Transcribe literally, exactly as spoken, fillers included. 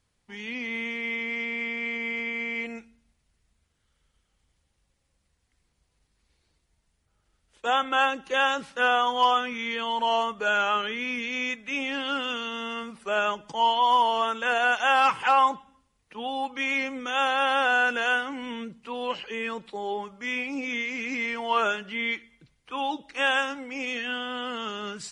فمكث غير بعيد فقال أحطت بما لم تحط به وجئتك من